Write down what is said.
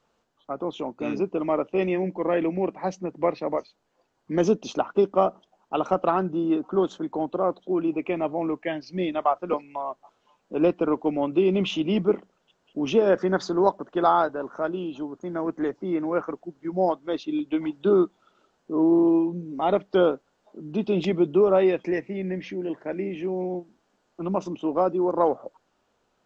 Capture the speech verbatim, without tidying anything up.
اتونسيون كان زدت المره الثانيه ممكن راي الامور تحسنت برشا برشا. ما زدتش الحقيقه على خاطر عندي كلوز في الكونترا تقول اذا كان افون لو خمسة ماي نبعث لهم ليتر ريكوموندي نمشي ليبر. وجاء في نفس الوقت كالعاده الخليج واثنين وثلاثين واخر كوب دي موند ماشي ل ألفين واثنين وعرفت بديت نجيب الدور هي ثلاثين نمشيو للخليج ونمصمصوا غادي ونروحوا.